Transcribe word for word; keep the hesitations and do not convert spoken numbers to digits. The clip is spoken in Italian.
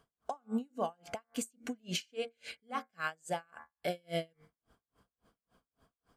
ogni volta che si pulisce la casa eh,